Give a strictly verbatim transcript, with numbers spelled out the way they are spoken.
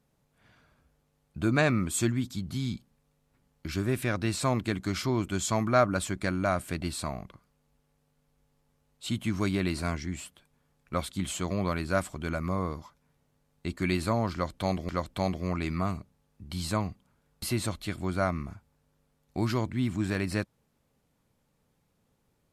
De même, celui qui dit « Je vais faire descendre quelque chose de semblable à ce qu'Allah a fait descendre. » Si tu voyais les injustes, lorsqu'ils seront dans les affres de la mort, et que les anges leur tendront, leur tendront les mains, disant « Laissez sortir vos âmes. Aujourd'hui vous allez être